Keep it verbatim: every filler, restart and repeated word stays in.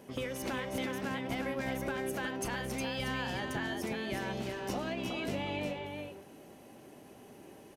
Here spot, there spot, everywhere spot, spot, Tazria, Tazria, oy vey.